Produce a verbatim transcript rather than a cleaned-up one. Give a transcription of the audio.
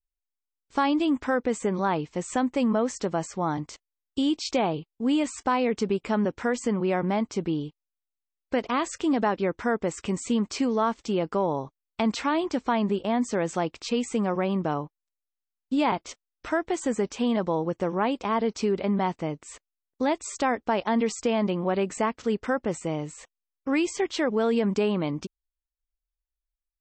Finding purpose in life is something most of us want. Each day, we aspire to become the person we are meant to be. But asking about your purpose can seem too lofty a goal, and trying to find the answer is like chasing a rainbow. Yet, purpose is attainable with the right attitude and methods. Let's start by understanding what exactly purpose is. Researcher William Damon